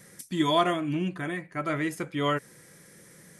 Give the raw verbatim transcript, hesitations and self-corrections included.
Piora nunca, né? Cada vez tá pior.